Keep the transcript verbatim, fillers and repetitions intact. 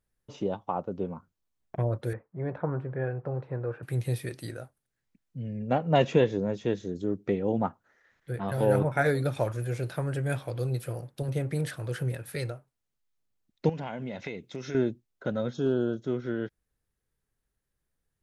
雪滑的，对吗？哦，对，因为他们这边冬天都是冰天雪地的。嗯，那那确实，那确实就是北欧嘛。对，然后然后然后还有一个好处就是他们这边好多那种冬天冰场都是免费的。东厂是免费，就是可能是就是